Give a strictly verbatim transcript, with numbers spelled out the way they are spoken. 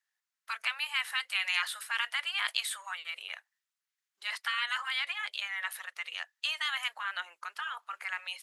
Porque mi jefe tiene a su ferretería y su joyería. Yo estaba en la joyería y él en la ferretería. Y de vez en cuando nos encontramos porque la, mis